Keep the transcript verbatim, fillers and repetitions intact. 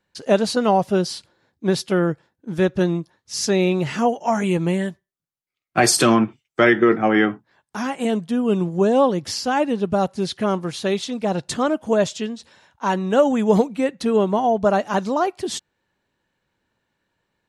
Edison office, Mister Vipin Singh. How are you, man? Hi, Stone. Very good. How are you? I am doing well. Excited about this conversation. Got a ton of questions. I know we won't get to them all, but I, I'd like to